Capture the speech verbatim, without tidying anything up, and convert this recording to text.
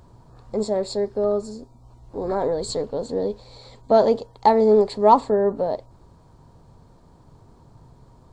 instead of circles. Well, not really circles, really. But, like, everything looks rougher, but